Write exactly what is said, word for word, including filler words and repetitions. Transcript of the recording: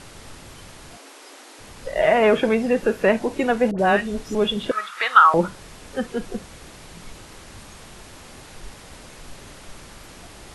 É, eu chamei de necessaire porque na verdade no sul a gente chama de penal.